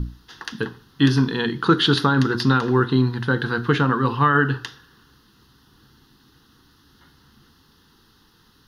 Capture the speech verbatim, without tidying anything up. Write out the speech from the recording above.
it isn't, it clicks just fine, but it's not working. In fact, if I push on it real hard,